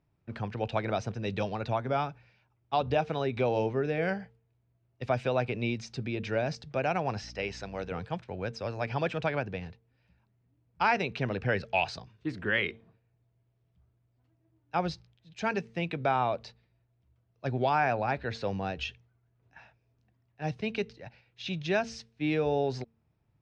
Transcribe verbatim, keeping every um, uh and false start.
uncomfortable talking about something they don't want to talk about, I'll definitely go over there if I feel like it needs to be addressed, but I don't want to stay somewhere they're uncomfortable with. So I was like, how much you want to talk about the band? I think Kimberly Perry's awesome. She's great. I was trying to think about like why I like her so much. And I think it, she just feels